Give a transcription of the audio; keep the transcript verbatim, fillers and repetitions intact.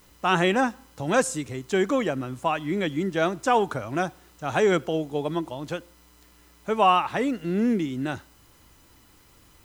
但係呢，同一時期最高人民法院嘅院長周強呢，就喺佢報告咁樣講出，佢話喺五年啊